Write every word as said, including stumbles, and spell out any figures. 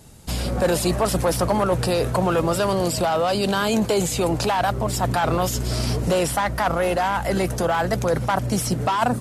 Pero sí, por supuesto, como lo que como lo hemos denunciado, hay una intención clara por sacarnos de esa carrera electoral, de poder participar